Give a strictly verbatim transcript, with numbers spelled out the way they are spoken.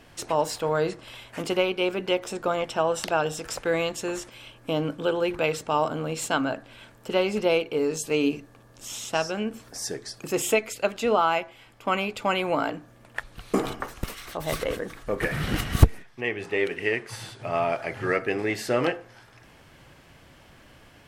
Baseball stories, and today David Dix is going to tell us about his experiences in Little League Baseball in Lee Summit. Today's date is the seventh, sixth, the sixth of July, twenty twenty-one. Go ahead, David. Okay, my name is David Hicks. Uh, I grew up in Lee Summit.